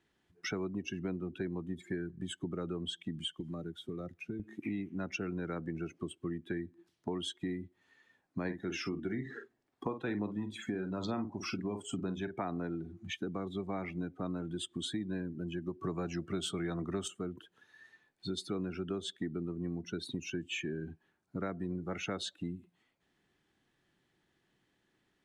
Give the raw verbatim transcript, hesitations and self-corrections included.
Przewodniczyć będą tej modlitwie biskup radomski, biskup Marek Solarczyk i naczelny rabin Rzeczpospolitej Polskiej Michael Szudrich. Po tej modlitwie na zamku w Szydłowcu będzie panel, myślę bardzo ważny, panel dyskusyjny. Będzie go prowadził profesor Jan Grossfeld. Ze strony żydowskiej będą w nim uczestniczyć rabin warszawski